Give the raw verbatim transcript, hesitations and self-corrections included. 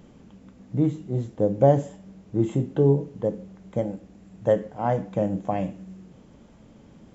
this is the best Risotto that can that I can find